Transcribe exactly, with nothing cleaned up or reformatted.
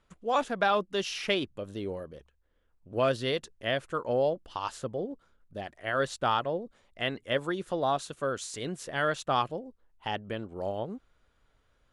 What about the shape of the orbit? Was it, after all, possible that Aristotle and every philosopher since Aristotle had been wrong?